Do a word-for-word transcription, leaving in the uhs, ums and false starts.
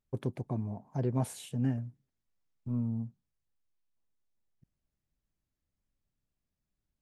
こととかもありますしね。うん。